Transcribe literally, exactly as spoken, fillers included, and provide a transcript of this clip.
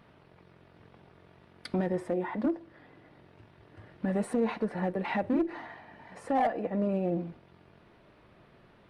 ماذا سيحدث؟ ماذا سيحدث؟ هذا الحبيب س يعني